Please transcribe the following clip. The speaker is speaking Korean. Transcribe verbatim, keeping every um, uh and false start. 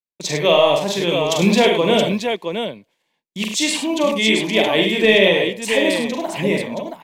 제가 사실은 뭐 전제할 거는 전제할 거는 입시 성적이 우리 아이들의 삶의 성적은 아니에요.